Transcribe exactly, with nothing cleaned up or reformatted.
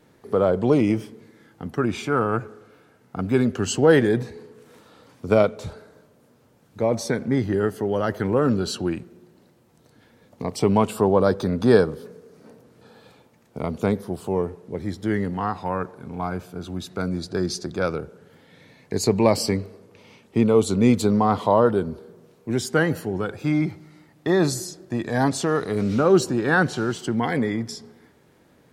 But I believe, I'm pretty sure, I'm getting persuaded that God sent me here for what I can learn this week, not so much for what I can give. And I'm thankful for what He's doing in my heart and life as we spend these days together. It's a blessing. He knows the needs in my heart, and we're just thankful that He is the answer and knows the answers to my needs.